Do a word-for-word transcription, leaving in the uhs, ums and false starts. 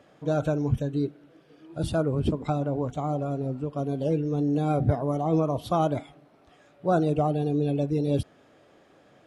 هداة المهتدين. أسأله سبحانه وتعالى أن يرزقنا العلم النافع والعمل الصالح، وأن يجعلنا من الذين يستمعون